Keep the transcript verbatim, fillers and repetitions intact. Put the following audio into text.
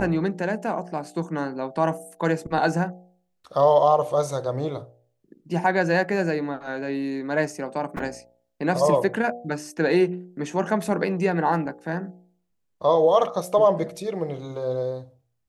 يومين ثلاثة أطلع السخنة. لو تعرف قرية اسمها أزهى، اه اعرف ازهى جميلة. دي حاجة زيها كده، زي ما زي مراسي، لو تعرف مراسي. هي نفس اه الفكرة، بس تبقى إيه، مشوار خمسة وأربعين دقيقة من عندك، فاهم؟ اه وارخص طبعا بكتير من ال